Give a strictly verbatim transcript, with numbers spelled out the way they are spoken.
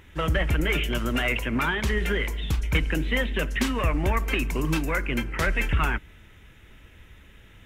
The definition of the mastermind is this. It consists of two or more people who work in perfect harmony.